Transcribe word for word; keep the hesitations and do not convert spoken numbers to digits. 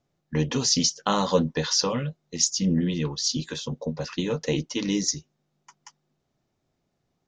Le dossiste Aaron Persol estime lui aussi que son compatriote a été lésé.